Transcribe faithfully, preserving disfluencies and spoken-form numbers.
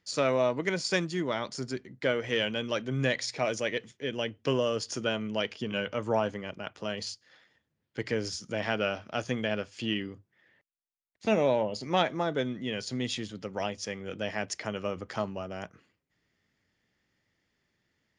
So uh, we're gonna send you out to d- go here, and then like the next cut is like it, it like blurs to them like you know arriving at that place, because they had a I think they had a few. I don't know what it was. It might might have been you know some issues with the writing that they had to kind of overcome by that.